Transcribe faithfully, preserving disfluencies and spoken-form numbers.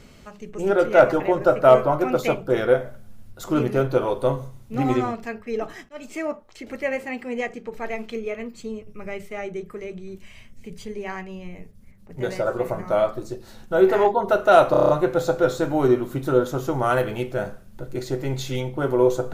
In realtà ti ho contattato anche per sapere... Scusami, ti ho interrotto? No, dimmi, no, dimmi. Tranquillo. No, dicevo, ci poteva essere anche un'idea tipo fare anche gli arancini, magari se hai dei colleghi siciliani... Beh, sarebbero essere, fantastici. No, no io ti avevo contattato anche per sapere se voi dell'ufficio delle risorse umane venite, perché siete in cinque, volevo sapere